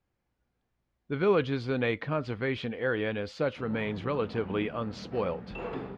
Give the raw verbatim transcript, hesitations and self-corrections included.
The village is in a conservation area and as such remains relatively unspoilt.